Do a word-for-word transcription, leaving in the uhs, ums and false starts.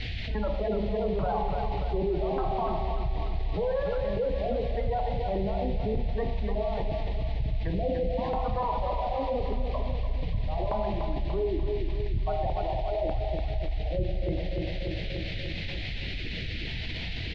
in a place of drought. It is our function, here in this hemisphere in nineteen sixty-one, to make it possible for all the people not only to be free, but to have a place.